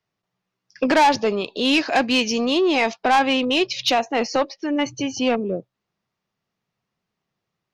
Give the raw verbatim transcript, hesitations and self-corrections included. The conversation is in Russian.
Граждане и их объединения вправе иметь в частной собственности землю.